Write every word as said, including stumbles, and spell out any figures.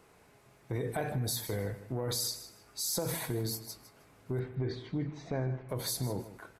The atmosphere was suffused with the sweet scent of smoke.